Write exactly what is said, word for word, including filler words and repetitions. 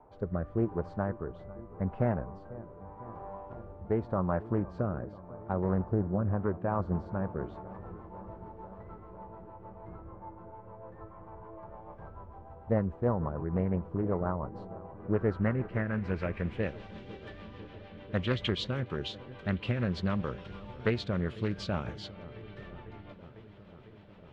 of my fleet with snipers and cannons. Based on my fleet size, I will include one hundred thousand snipers. Then fill my remaining fleet allowance with as many cannons as I can fit. Adjust your snipers and cannons number based on your fleet size.